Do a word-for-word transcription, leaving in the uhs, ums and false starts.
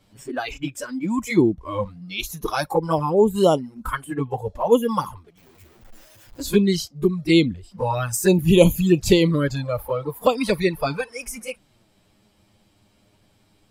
Vielleicht liegt's an YouTube. Ähm, nächste drei kommen nach Hause, dann kannst du eine Woche Pause machen mit YouTube. Das finde ich dumm dämlich. Boah, es sind wieder viele Themen heute in der Folge. Freut mich auf jeden Fall. Wird ein X X X